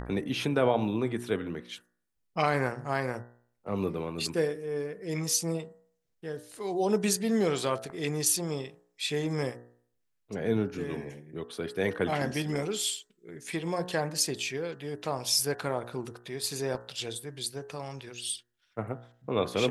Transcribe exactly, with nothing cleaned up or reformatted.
Hani işin devamlılığını getirebilmek için. Aynen, aynen. Anladım, İşte anladım. e, en iyisini ya, f- onu biz bilmiyoruz artık, en iyisi mi şey mi, Ya en ucuzu mu? e, Yoksa işte en aynen kalitelisi mi? bilmiyoruz. E, Firma kendi seçiyor. Diyor tamam size karar kıldık diyor. Size yaptıracağız diyor. Biz de tamam diyoruz. Aha. Ondan sonra